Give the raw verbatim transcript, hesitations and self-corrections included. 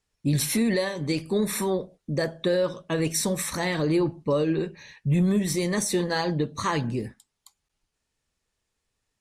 Il fut l'un des cofondateurs avec son frère Leopold du Musée national de Prague.